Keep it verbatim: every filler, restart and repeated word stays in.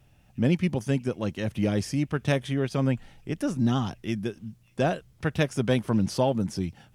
Many people think that like F D I C protects you or something. It does not. It, that protects the bank from insolvency.